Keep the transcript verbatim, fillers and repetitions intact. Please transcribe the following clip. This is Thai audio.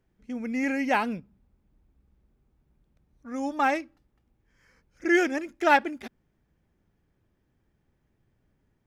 พี่วันนี้หรือยังรู้ไหมเรื่องนั้นกลายเป็น